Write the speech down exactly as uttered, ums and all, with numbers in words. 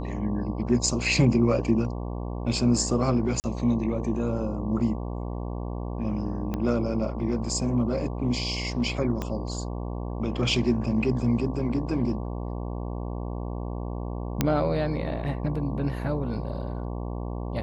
يعني اللي بيحصل فينا دلوقتي ده، عشان الصراحة اللي بيحصل فينا دلوقتي ده مريب. يعني لا لا لا بجد السينما بقت مش مش حلوة خالص، بقت وحشة جدا جدا جدا جدا جدا. ما هو يعني احنا بن بنحاول